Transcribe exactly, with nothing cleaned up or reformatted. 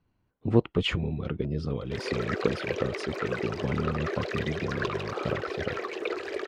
Вот почему мы организовали серию консультаций как глобального, так и регионального характера.